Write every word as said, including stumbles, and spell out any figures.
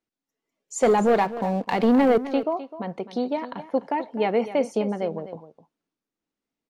Se elabora con harina de trigo, mantequilla, azúcar y a veces yema de huevo.